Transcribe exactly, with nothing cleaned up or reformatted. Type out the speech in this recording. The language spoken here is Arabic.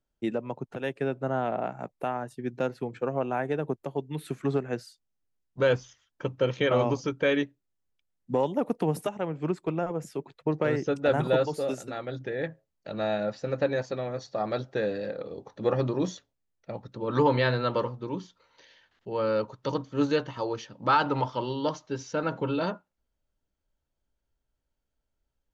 لما كنت الاقي كده ان انا بتاع هسيب الدرس ومش هروح ولا حاجه كده، كنت اخد نص فلوس الحصه. بس كتر خير، والنص اه، التاني؟ والله كنت بستحرم الفلوس كلها، بس كنت بقول بقى طب ايه، تصدق انا بالله يا هاخد نص اسطى انا ازاي. عملت ايه؟ انا في سنه تانية ثانوي يا اسطى عملت، كنت بروح دروس، او كنت بقول لهم يعني ان انا بروح دروس، وكنت اخد الفلوس دي احوشها بعد ما خلصت السنه كلها.